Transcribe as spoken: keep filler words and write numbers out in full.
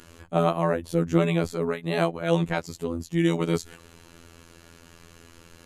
Uh, all right, so joining us uh, right now, Ellen Katz is still in studio with us.